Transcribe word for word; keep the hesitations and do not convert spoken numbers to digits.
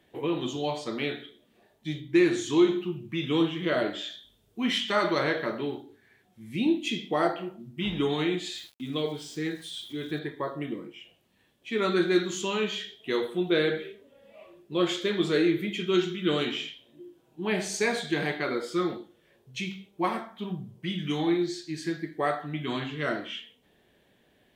Vamos um orçamento de dezoito bilhões de reais. O Estado arrecadou vinte e quatro bilhões e novecentos e oitenta e quatro milhões. Tirando as deduções, que é o Fundeb, nós temos aí vinte e dois bilhões. Um excesso de arrecadação de quatro bilhões e cento e quatro milhões de reais.